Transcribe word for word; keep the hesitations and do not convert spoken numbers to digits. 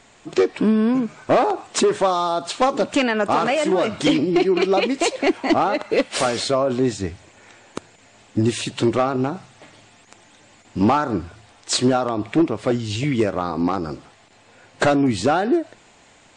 teto a tsy efa tsy fantatra tena nataonay aloha adiny olona mihitsy a fa izao le izy ny fitondrana marina tsy miaro amin'ny tondra fa izy io iaraha manana ka noho izany